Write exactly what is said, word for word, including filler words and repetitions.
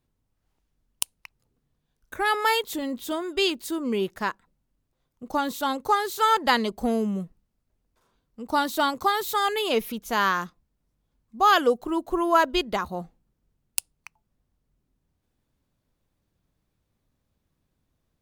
Kraman tuntum bi retu mmirika. Nkɔnsɔnkɔnsɔn da ne kɔn mu. Nkɔnsɔnkɔnsɔn no yɛ fitaa. Bɔɔlo kurukuruwa bi da hɔ.